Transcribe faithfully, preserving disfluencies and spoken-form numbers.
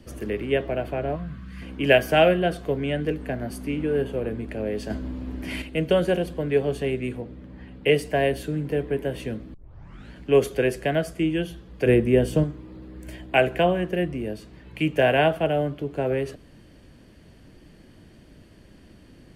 Pastelería para Faraón, y las aves las comían del canastillo de sobre mi cabeza. Entonces respondió José y dijo: esta es su interpretación. Los tres canastillos, tres días son. Al cabo de tres días, quitará a Faraón tu cabeza